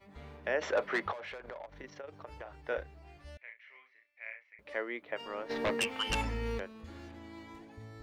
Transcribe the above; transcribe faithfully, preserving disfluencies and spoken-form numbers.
As a precaution, the officer conducted patrols in pairs and carried cameras for the protection.